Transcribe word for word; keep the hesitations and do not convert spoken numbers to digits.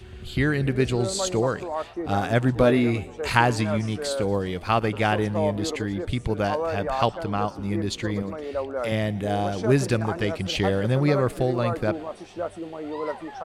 hear individuals' story. Uh, everybody has a unique story of how they got in the industry, people that have helped them out in the industry, and, and uh, wisdom that they can share. And then we have our full-length ep-